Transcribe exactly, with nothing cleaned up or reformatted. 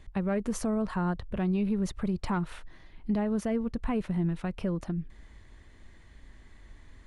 I rode the sorrel hard, but I knew he was pretty tough, and I was able to pay for him if I killed him.